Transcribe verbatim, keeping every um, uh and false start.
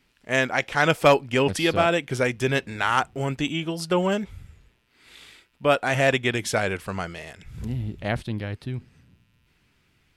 And I kind of felt guilty That's about so- it because I didn't not want the Eagles to win. But I had to get excited for my man. Yeah, Afton guy, too.